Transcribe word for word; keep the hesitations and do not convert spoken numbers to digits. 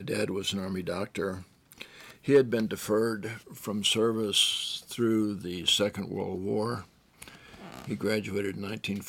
Dad was an Army doctor. He had been deferred from service through the Second World War. He graduated in nineteen